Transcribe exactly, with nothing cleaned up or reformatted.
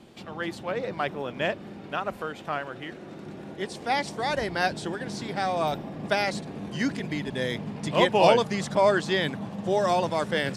Raceway and Michael Annett, not a first-timer here. It's Fast Friday, Matt, so we're going to see how uh, fast you can be today to get oh all of these cars in for all of our fans.